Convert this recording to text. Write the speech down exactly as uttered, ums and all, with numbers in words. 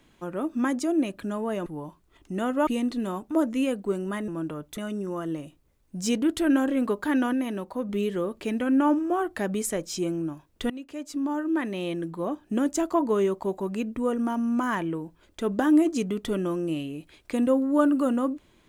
Moro ma jonek noweyo tuo norwako piendno modhi e gweng' man mondo ne onyuole. Ji duto noringo ka noneno kobiro kendo nomor kabisa chieng'no. To nikech mor mane en go, nochako goyo koko gi duol mamalo, to bang'e ji duto nong'eye. Kendo wuon go no